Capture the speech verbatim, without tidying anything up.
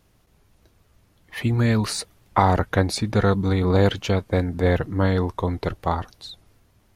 Females are considerably larger than their male counterparts.